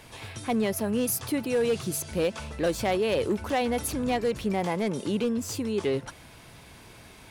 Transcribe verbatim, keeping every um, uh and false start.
한 여성이 스튜디오에 기습해 러시아의 우크라이나 침략을 비난하는 이른 시위를